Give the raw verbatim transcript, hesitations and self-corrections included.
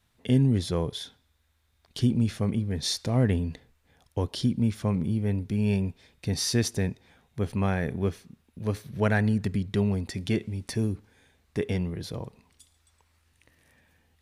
end results keep me from even starting, or keep me from even being consistent with my with with what I need to be doing to get me to the end result.